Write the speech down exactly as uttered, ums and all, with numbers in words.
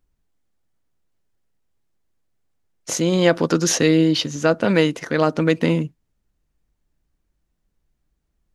Sim, a Ponta dos Seixas, exatamente. Que lá também tem.